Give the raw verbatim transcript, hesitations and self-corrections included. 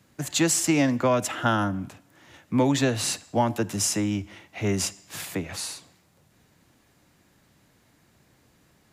just seeing God's hand, Moses wanted to see his face.